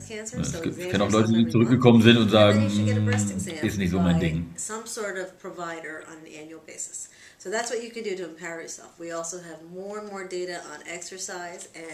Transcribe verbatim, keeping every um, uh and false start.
Es gibt ich kenne auch Leute, die zurückgekommen sind und sagen, ist nicht so mein Ding. Some sort of provider on an annual basis. So that's what you can do to empower yourself. We also have more and more data on exercise and